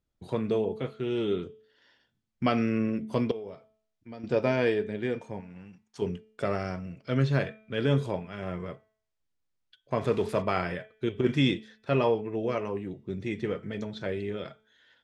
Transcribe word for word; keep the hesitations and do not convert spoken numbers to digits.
คอนโดก็คือมันคอนโดอ่ะมันจะได้ในเรื่องของส่วนกลางเอ้ยไม่ใช่ในเรื่องของอ่าแบบความสะดวกสบายอ่ะคือพื้นที่ถ้าเรารู้ว่าเราอยู่พื้นที่ที่แบบไม่ต้องใช้เยอะอะ